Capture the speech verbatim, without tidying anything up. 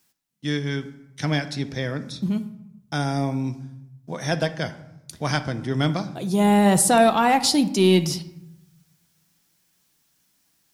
you come out to your parents. Mm-hmm. Um, what, how'd that go? What happened? Do you remember? Yeah, so I actually did